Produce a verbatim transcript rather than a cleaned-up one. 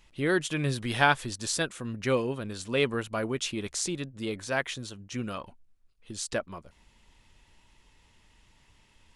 He urged in his behalf his descent from Jove and his labors by which he had exceeded the exactions of Juno, his stepmother.